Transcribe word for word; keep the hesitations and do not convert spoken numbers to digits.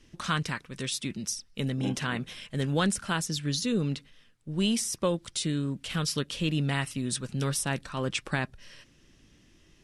contact with their students in the meantime. Mm-hmm. And then once classes resumed, we spoke to Counselor Katie Matthews with Northside College Prep